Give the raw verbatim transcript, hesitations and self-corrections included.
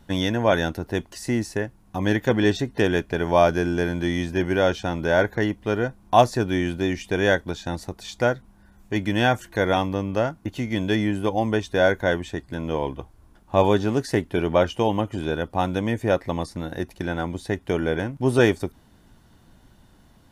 yeni varyanta tepkisi ise Amerika Birleşik Devletleri vadelilerinde yüzde biri aşan değer kayıpları, Asya'da yüzde üçlere yaklaşan satışlar ve Güney Afrika randında iki günde yüzde on beş değer kaybı şeklinde oldu. Havacılık sektörü başta olmak üzere pandemi fiyatlamasına etkilenen bu sektörlerin bu zayıflık